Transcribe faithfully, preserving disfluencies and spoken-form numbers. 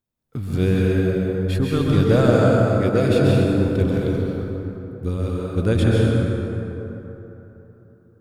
ושוברט ידע, ידע שיש נותן חלק, ודאי שיש